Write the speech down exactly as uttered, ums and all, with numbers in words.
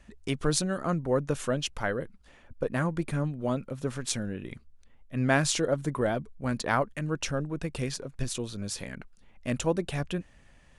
a prisoner on board the French pirate, but now become one of the fraternity. And master of the grab went out and returned with a case of pistols in his hand, and told the captain,